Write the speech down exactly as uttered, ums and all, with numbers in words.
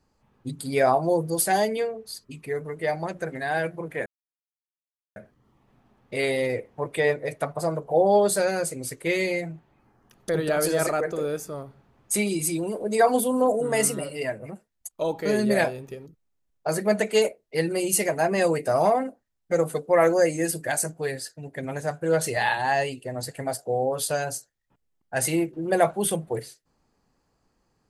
y que llevamos dos años y que yo creo que vamos a terminar porque, eh, porque están pasando cosas y no sé qué. Pero ya Entonces, venía hace rato cuenta. de eso. Sí, sí, un- digamos uno, un mes y Mm, medio, algo, ¿no? ok, Entonces, ya, ya mira, entiendo. hace cuenta que él me dice que andaba medio agüitadón, pero fue por algo de ahí de su casa, pues como que no les dan privacidad y que no sé qué más cosas. Así me la puso, pues.